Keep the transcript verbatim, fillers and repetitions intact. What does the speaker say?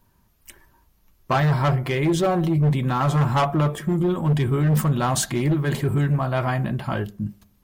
Bei Hargeisa liegen die Nasa-Hablood-Hügel und die Höhlen von Lars Geel, welche Höhlenmalereien enthalten.